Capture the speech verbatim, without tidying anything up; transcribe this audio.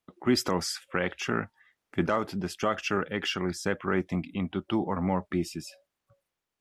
crystals fracture without the structure actually separating into two or more pieces.